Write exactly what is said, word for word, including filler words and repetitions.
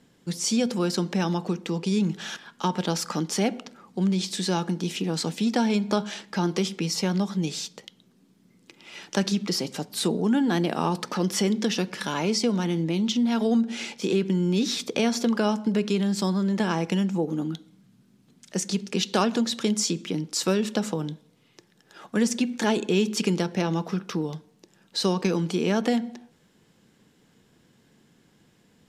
wo es um Permakultur ging. Aber das Konzept, um nicht zu sagen die Philosophie dahinter, kannte ich bisher noch nicht. Da gibt es etwa Zonen, eine Art konzentrischer Kreise um einen Menschen herum, die eben nicht erst im Garten beginnen, sondern in der eigenen Wohnung. Es gibt Gestaltungsprinzipien, zwölf davon. Und es gibt drei Ethiken der Permakultur. Sorge um die Erde,